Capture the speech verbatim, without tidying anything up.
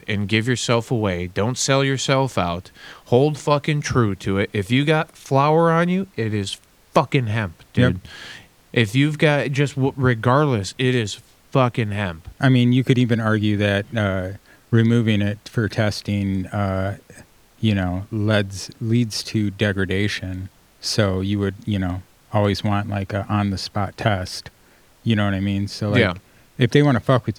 and give yourself away. Don't sell yourself out. Hold fucking true to it. If you got flower on you, it is fucking hemp, dude. Yep. If you've got just regardless, it is fucking hemp. I mean, you could even argue that uh, removing it for testing, uh, you know, leads leads to degradation. So you would, you know, always want like a on the spot test. You know what I mean? So like, yeah. if they want to fuck with